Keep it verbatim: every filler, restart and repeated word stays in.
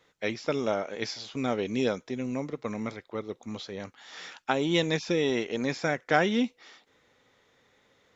Ahí está la, esa es una avenida, tiene un nombre, pero no me recuerdo cómo se llama. Ahí en ese, en esa calle,